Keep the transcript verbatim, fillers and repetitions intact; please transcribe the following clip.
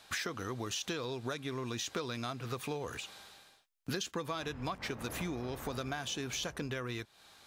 sugar were still regularly spilling onto the floors. This provided much of the fuel for the massive secondary